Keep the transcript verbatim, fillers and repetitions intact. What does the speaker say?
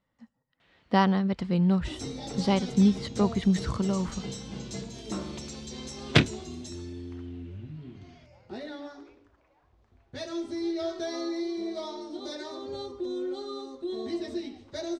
Daarna werd hij weer nors en zei dat hij niet in sprookjes moest geloven.